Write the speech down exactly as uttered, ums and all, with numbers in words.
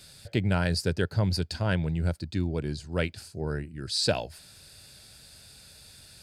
recognize that there comes a time when you have to do what is right for yourself.